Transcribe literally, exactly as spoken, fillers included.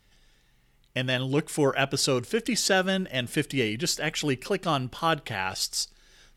and then look for episode fifty-seven and fifty-eight. You just actually click on podcasts